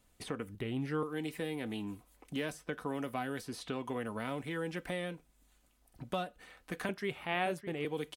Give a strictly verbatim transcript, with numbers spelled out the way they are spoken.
sort of danger or anything. I mean, yes, the coronavirus is still going around here in Japan, but the country has been able to